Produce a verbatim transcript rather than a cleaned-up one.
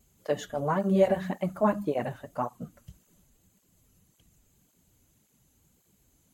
tusken langhierrige en koarthierrige katten.